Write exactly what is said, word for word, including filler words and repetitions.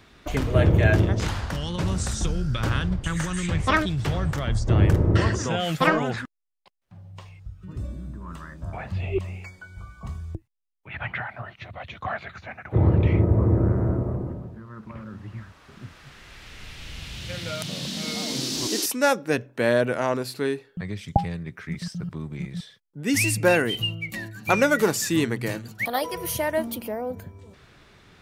blood cache. All of us so bad, and one of my fucking hard drives died. What sounds cool. What are you doing right now? I see. We've been trying to reach about your car's extended warranty. It's not that bad, honestly. I guess you can decrease the boobies. This is Barry. I'm never gonna see him again. Can I give a shout out to Gerald?